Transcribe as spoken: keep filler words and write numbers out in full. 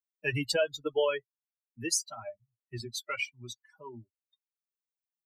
Then he turned to the boy. This time his expression was cold.